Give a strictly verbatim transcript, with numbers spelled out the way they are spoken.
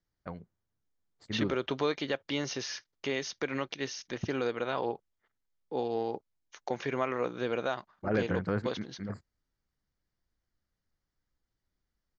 aún, sin Sí, duda. pero tú puede que ya pienses qué es, pero no quieres decirlo de verdad o, o confirmarlo de verdad, Vale, aunque pero lo entonces puedes me, pensar. me-